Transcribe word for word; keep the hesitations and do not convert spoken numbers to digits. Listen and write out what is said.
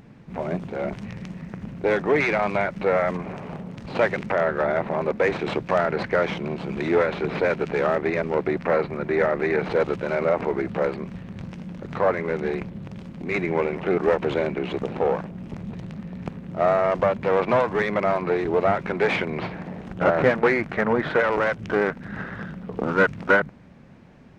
Point. Uh, they agreed on that um, second paragraph on the basis of prior discussions, and the U S has said that the R V N will be present, the D R V has said that the N L F will be present. Accordingly, the meeting will include representatives of the four. Uh, but there was no agreement on the without conditions. Uh, can we can we sell that uh, that that